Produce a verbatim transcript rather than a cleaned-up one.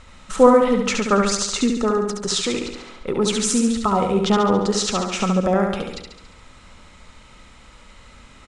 Before it had traversed two-thirds of the street, it was received by a general discharge from the barricade.